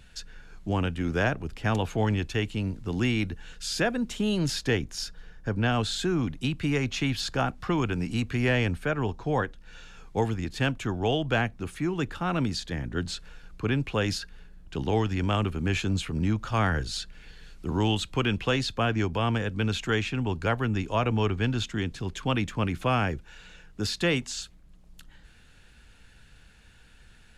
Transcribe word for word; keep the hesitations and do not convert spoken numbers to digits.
Want to do that with California taking the lead. seventeen states have now sued E P A Chief Scott Pruitt and the E P A in federal court over the attempt to roll back the fuel economy standards put in place to lower the amount of emissions from new cars. The rules put in place by the Obama administration will govern the automotive industry until twenty twenty-five. The states